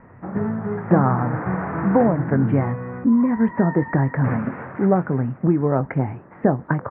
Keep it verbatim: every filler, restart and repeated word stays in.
Saab, born from jets. Never saw this guy coming. Luckily, we were okay. So I